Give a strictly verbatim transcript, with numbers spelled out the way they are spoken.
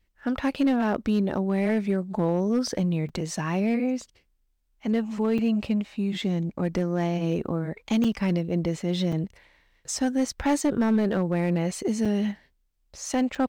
I'm talking about being aware of your goals and your desires and avoiding confusion or delay or any kind of indecision. So this present moment awareness is a central